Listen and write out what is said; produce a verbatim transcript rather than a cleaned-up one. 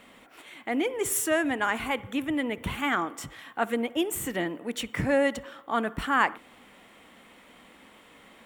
And in this sermon, I had given an account of an incident which occurred on a park.